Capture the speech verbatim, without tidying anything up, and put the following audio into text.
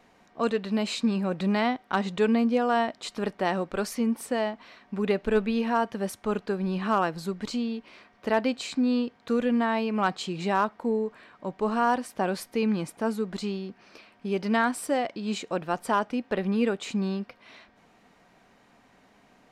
Od dnešního dne až do neděle čtvrtého prosince bude probíhat ve sportovní hale v Zubří tradiční turnaj mladších žáků o pohár starosty města Zubří. Jedná se již o dvacátý první ročník.